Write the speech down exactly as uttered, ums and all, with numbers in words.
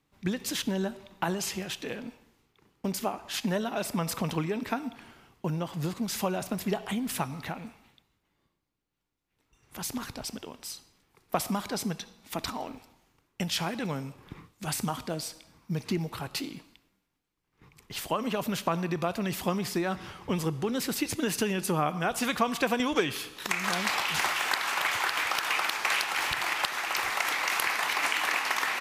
Blitzeschnelle alles herstellen. Und zwar schneller, als man es kontrollieren kann und noch wirkungsvoller, als man es wieder einfangen kann. Was macht das mit uns? Was macht das mit Vertrauen? Entscheidungen, was macht das mit Demokratie? Ich freue mich auf eine spannende Debatte und ich freue mich sehr, unsere Bundesjustizministerin hier zu haben. Herzlich willkommen, Stefanie Hubig. Vielen Dank.